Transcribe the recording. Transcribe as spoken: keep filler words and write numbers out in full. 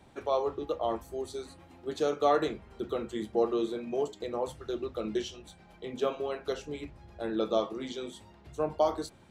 power to the armed forces which are guarding the country's borders in most inhospitable conditions in Jammu and Kashmir and Ladakh regions from Pakistan.